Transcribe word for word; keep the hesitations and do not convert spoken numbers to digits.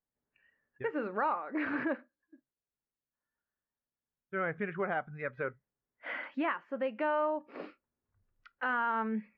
Yep. This is wrong. So anyway, finish what happens in the episode. Yeah, so they go, um,